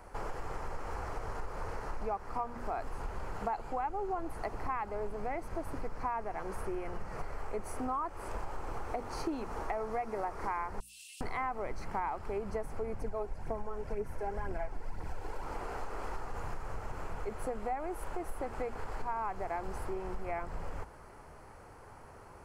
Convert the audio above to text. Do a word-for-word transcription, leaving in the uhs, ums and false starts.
your comfort. But whoever wants a car, there is a very specific car that I'm seeing. It's not a cheap, a regular car, an average car, okay, just for you to go from one place to another. It's a very specific car that I'm seeing here.